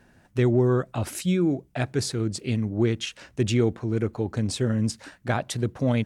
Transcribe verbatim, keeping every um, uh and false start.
There were a few episodes in which the geopolitical concerns got to the point